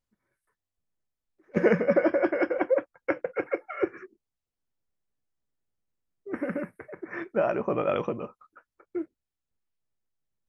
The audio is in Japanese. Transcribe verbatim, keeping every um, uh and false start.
なるほど、なるほど。